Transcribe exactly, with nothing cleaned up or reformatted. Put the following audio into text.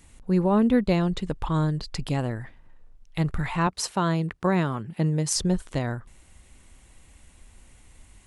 We wander down to the pond together, and perhaps find Brown and Miss Smith there.